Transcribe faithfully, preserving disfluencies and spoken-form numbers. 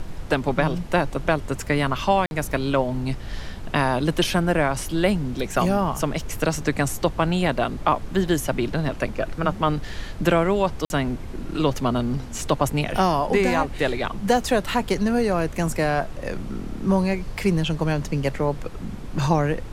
på bältet. Att bältet ska gärna ha en ganska lång, eh, lite generös längd liksom, ja. som extra så att du kan stoppa ner den. Ja, vi visar bilden helt enkelt. Men att man drar åt och sen låter man den stoppas ner. Ja, och det där, är alltid elegant. Där tror jag att hacket, nu har jag ett ganska, eh, många kvinnor som kommer hem till min garderob har